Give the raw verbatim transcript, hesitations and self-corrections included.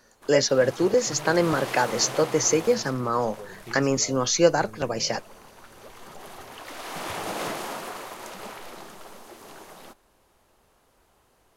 Les obertures estan emmarcades totes elles amb maó, amb insinuació d'arc rebaixat.